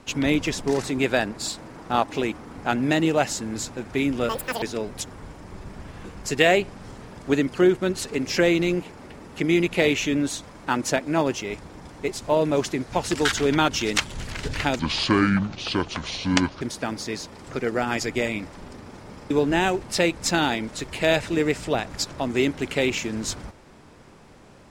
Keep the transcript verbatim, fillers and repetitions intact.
Major sporting events are pleased, and many lessons have been learned as a result. Today, with improvements in training, communications and technology, it's almost impossible to imagine how the same set of circumstances could arise again. We will now take time to carefully reflect on the implications